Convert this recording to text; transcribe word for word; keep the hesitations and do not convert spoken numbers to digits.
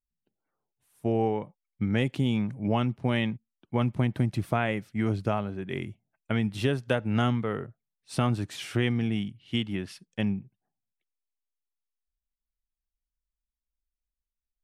for making one point two five U S dollars a day. I mean, just that number sounds extremely hideous. And